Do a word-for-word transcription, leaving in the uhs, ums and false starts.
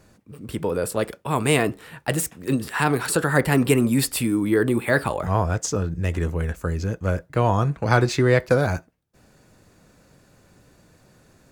people with this, like, oh man, I just am having such a hard time getting used to your new hair color. Oh, that's a negative way to phrase it, but go on. Well, how did she react to that?